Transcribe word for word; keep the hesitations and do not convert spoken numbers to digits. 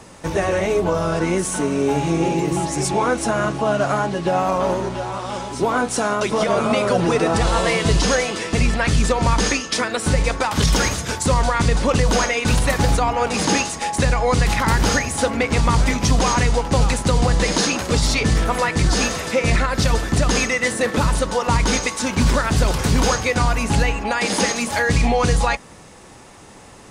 That ain't what it seems. It's one time for the underdog. One time for a young nigga underdog. With a dollar and a dream, and these Nikes on my feet, trying to stay about the streets. So I'm rhyming, pulling one eighty-sevens all on these beats, instead of on the concrete, submitting my future while they were focused on what they cheap. But shit, I'm like a cheap head honcho. Tell me that it's impossible, I give it to you pronto. We working all these late nights and these early mornings like